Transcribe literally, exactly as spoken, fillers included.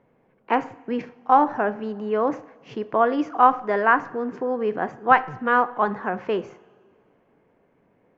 As with all her videos, she polished off the last spoonful with a wide smile on her face.